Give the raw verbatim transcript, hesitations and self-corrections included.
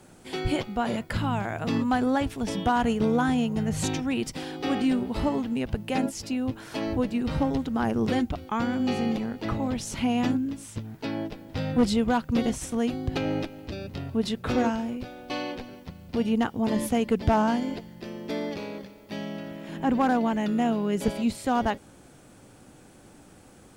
Hit by a car, my lifeless body lying in the street. Would you hold me up against you? Would you hold my limp arms in your coarse hands? Would you rock me to sleep? Would you cry? Would you not want to say goodbye? And what I want to know is if you saw that